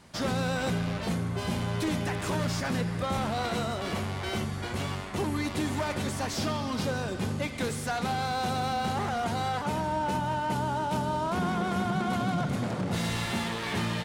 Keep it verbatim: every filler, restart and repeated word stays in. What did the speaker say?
Je, tu t'accroches à mes pas. Oui, tu vois que ça change et que ça va.